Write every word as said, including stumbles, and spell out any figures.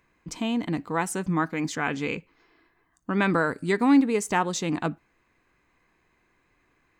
maintain an aggressive marketing strategy. Remember, you're going to be establishing a